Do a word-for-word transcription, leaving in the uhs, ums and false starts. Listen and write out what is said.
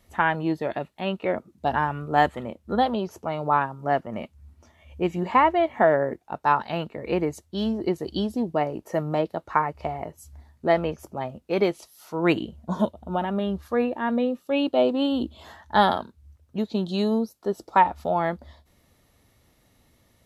time user of Anchor, but I'm loving it. Let me explain why I'm loving it. If you haven't heard about Anchor, it is easy, it's an easy way to make a podcast. Let me explain. It is free. When I mean free, I mean free, baby. Um, you can use this platform